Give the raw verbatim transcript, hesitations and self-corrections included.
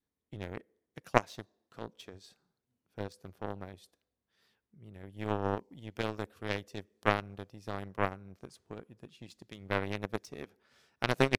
you know, a clash of cultures first and foremost. You know, you're, you build a creative brand, a design brand that's that's used to being very innovative, and I think the